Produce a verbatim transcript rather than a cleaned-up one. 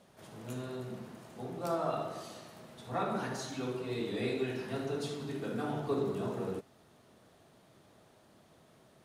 저는 뭔가 저랑 같이 이렇게 여행을 다녔던 친구들이 몇 명 없거든요.